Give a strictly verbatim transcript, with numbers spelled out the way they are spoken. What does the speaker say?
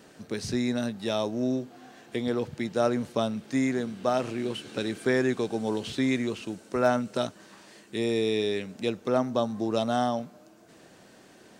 campesinas, Yabú, en el hospital infantil, en barrios periféricos como Los Cirios, Su Planta, eh, y el plan Bamburanao.